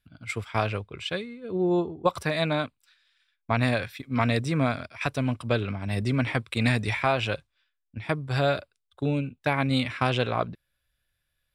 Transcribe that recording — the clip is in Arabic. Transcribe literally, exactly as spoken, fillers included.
نشوف حاجة وكل شيء، ووقتها أنا معناها في معناها ديما حتى من قبل معناها ديما نحب كي نهدي حاجة نحبها تكون تعني حاجة للعبد.